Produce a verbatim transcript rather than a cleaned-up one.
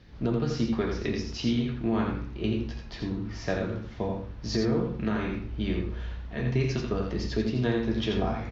Number sequence is T one eight two seven four zero nine U and date of birth is twenty-ninth of July.